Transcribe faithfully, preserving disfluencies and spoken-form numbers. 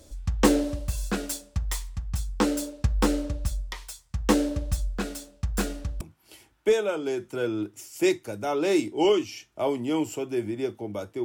Pela letra seca da lei, hoje, a União só deveria combater